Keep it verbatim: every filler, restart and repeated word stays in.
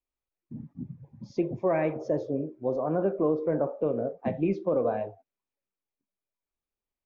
Siegfried Sassoon was another close friend of Turner, at least for a while.